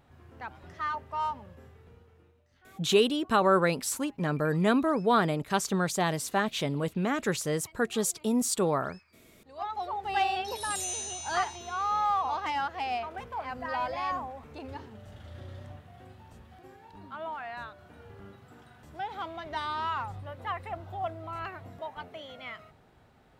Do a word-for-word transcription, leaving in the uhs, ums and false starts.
กับข้าวกล้อง J D Power ranks Sleep Number number one in customer satisfaction with mattresses purchased in-store. หรือว่าฟุ้งฟิ้งตอนนี้เออโอเคโอเคเขาไม่สนใจแล้วกินกันอร่อยอ่ะไม่ธรรมดารสชาติเข้มข้นมากปกติเนี่ย